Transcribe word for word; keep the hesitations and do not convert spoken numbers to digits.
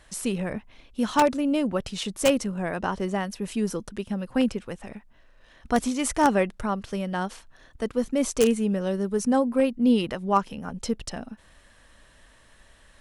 see her, he hardly knew what he should say to her about his aunt's refusal to become acquainted with her. But he discovered, promptly enough, that with Miss Daisy Miller there was no great need of walking on tiptoe.